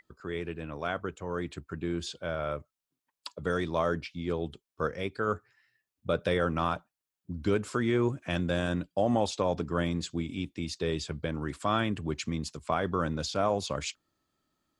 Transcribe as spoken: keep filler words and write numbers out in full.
created in a laboratory to produce a, a very large yield per acre, but they are not good for you. And then almost all the grains we eat these days have been refined, which means the fiber in the cells are